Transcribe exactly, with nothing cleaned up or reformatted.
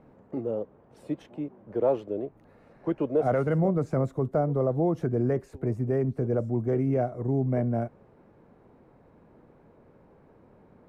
на всички граждани, които днес... A Radio Mondo stiamo ascoltando la voce dell'ex presidente della Bulgaria, Rumen